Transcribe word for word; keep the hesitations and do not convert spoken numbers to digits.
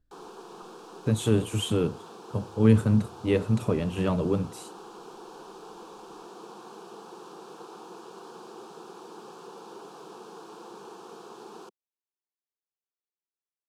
但是就是哦我也很也很讨厌这样的问题。